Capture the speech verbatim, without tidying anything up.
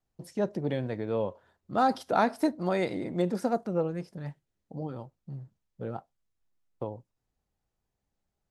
付き合ってくれるんだけど、まあきっと飽きて、もうえめんどくさかっただろうね、きっとね。思うよ。うん。それは。そう。